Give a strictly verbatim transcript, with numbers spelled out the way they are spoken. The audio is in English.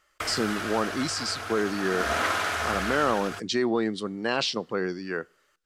Won A C C Player of the Year out of Maryland, and Jay Williams won National Player of the Year.